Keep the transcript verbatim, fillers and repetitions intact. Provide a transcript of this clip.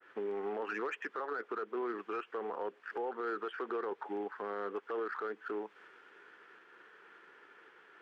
Możliwości prawne, które były już zresztą od połowy zeszłego roku, zostały w końcu